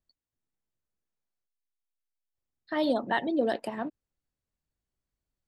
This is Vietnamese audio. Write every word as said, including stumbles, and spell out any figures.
Hay nhỉ, bạn biết nhiều loại cám.